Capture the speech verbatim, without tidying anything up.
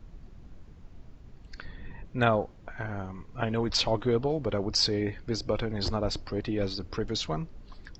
Now, um, I know it's arguable, but I would say this button is not as pretty as the previous one.